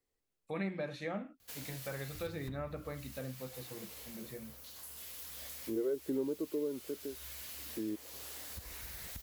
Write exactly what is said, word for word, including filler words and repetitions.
fue una inversión y que si te regresó todo ese dinero no te pueden quitar impuestos sobre tus inversiones. Y a ver, si lo meto todo en C E T E S, si